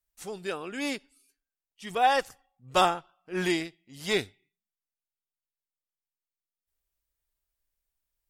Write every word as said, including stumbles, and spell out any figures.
fondée en lui, tu vas être balayé.